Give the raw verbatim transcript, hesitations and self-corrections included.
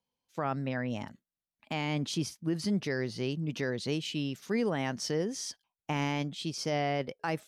from Marianne. And she lives in Jersey, New Jersey. She freelances. And she said, I